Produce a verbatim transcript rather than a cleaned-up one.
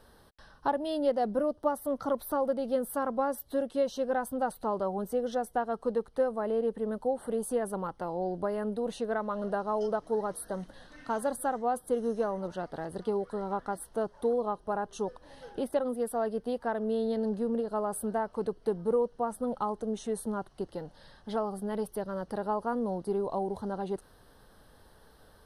Арменияда бір отбасын қырып салды деген сарбаз Түркия шекарасында ұсталды. он сегіз жастағы күдікті Валерий Примаков Ресей азаматы. Ол Баяндур шекара маңындағы ауылда қолға түсті. Қазір сарбаз тергеуге алынып жатыр. Әзірге оқиғаға қатысты толық ақпарат жоқ. Естеріңізге сала кетейік, Арменияның Гюмри қаласында күдікті бір отбасының алты мүшесін атып кеткен. Жалғыз нәресте ғана тірі қалған, ол дереу ауруханаға жетті.